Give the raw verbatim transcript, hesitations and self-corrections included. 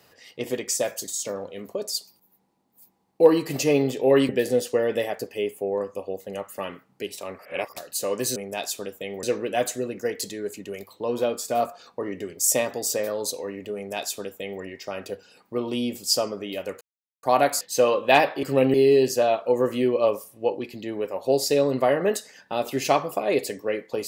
if it accepts external inputs. Or you can change, or you business where they have to pay for the whole thing up front based on credit card. So this is that sort of thing. That's really great to do if you're doing closeout stuff, or you're doing sample sales, or you're doing that sort of thing where you're trying to relieve some of the other products. So that is an overview of what we can do with a wholesale environment uh, through Shopify. It's a great place